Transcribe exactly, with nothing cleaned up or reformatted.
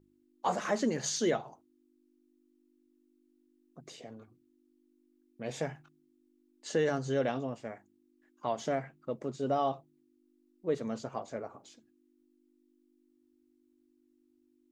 哦，还是你的室友？我天呐，没事儿，世界上只有两种事儿，好事儿和不知道为什么是好事儿的好事。